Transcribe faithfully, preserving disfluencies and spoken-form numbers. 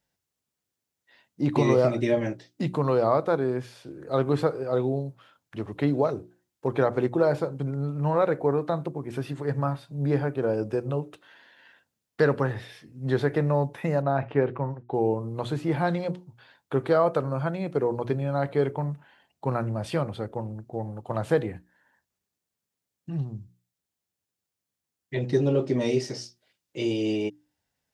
Y Sí, con lo de a definitivamente. y con lo de Avatar es algo esa algo, yo creo que igual, porque la película esa, n no la recuerdo tanto porque esa sí fue es más vieja que la de Death Note, pero, pues, yo sé que no tenía nada que ver con con no sé si es anime, creo que Avatar no es anime, pero no tenía nada que ver con con la animación, o sea, con con con la serie. Entiendo lo que me dices. Eh